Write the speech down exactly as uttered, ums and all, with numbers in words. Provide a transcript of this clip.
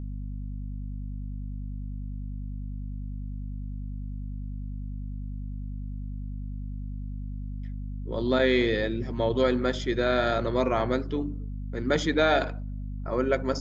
والله الموضوع المشي ده انا مره عملته. المشي ده اقول لك مثلا